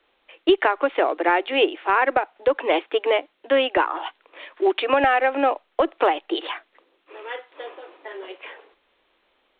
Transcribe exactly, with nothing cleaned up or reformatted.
i kako se obrađuje i farba dok ne stigne do igala. Učimo naravno od pletilja.